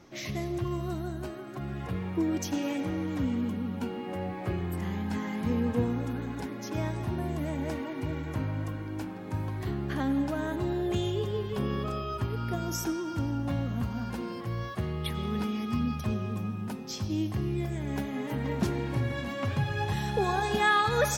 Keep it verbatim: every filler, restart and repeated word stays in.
什么不见你再来我家门，盼望你告诉我初恋的情人。我要